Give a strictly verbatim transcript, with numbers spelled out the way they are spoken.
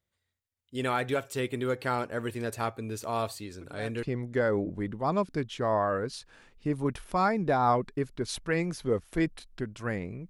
you know, I do have to take into account everything that's happened this offseason. I under- him go with one of the jars. He would find out if the springs were fit to drink.